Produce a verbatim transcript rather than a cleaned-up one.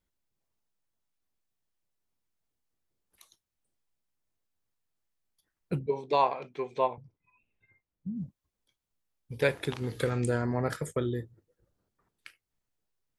الضفدع الضفدع. متأكد من الكلام ده يا عم، وانا اخاف ولا ايه؟